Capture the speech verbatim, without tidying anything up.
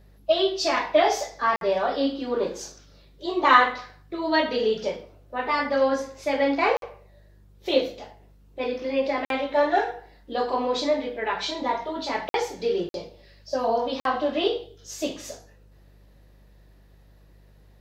Eight chapters are there, or eight units. In that, two were deleted. What are those? Seventh and fifth. Periplaneta Americana, locomotion and reproduction, that two chapters deleted. So we have to read six.